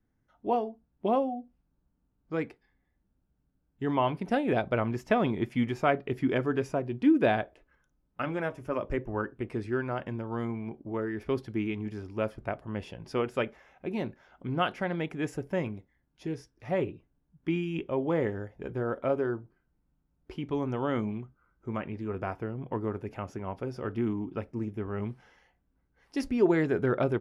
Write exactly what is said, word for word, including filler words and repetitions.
Whoa, whoa. Like, your mom can tell you that, but I'm just telling you, if you decide, if you ever decide to do that, I'm going to have to fill out paperwork because you're not in the room where you're supposed to be and you just left without permission. So it's like, again, I'm not trying to make this a thing. Just, hey, be aware that there are other people in the room who might need to go to the bathroom or go to the counseling office or do, like, leave the room. Just be aware that there are other